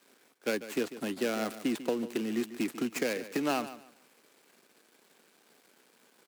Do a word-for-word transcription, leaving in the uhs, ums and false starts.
сказать честно, я в те исполнительные листы включаю финанс,